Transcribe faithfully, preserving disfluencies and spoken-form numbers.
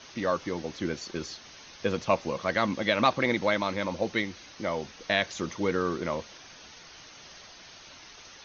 P R field goal too. That's is is a tough look. Like I'm again, I'm not putting any blame on him. I'm hoping, you know, X or Twitter, you know,